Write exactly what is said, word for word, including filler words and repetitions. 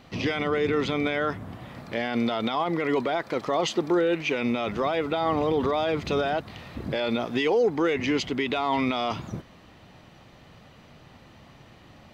generators in there. And uh, now I'm going to go back across the bridge and uh, drive down a little drive to that. And uh, the old bridge used to be down uh,